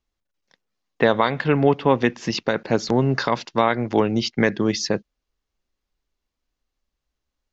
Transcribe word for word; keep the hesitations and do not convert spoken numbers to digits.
Der Wankelmotor wird sich bei Personenkraftwagen wohl nicht mehr durchsetzen.